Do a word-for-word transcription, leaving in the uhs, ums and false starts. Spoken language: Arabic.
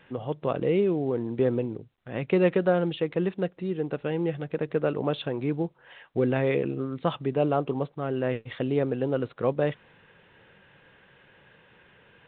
نحطه عليه ونبيع منه. يعني كده كده انا مش هيكلفنا كتير، انت فاهمني، احنا كده كده القماش هنجيبه، واللي هي صاحبي ده اللي عنده المصنع اللي هيخليه يعمل لنا السكراب